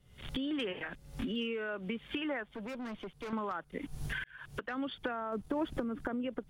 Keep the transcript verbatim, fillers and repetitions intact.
стиле и бессилия судебной системы Латвии. Потому что то, что на скамье подсудимых